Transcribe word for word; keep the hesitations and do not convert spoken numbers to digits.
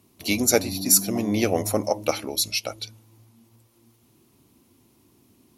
gegenseitige Diskriminierung von Obdachlosen statt.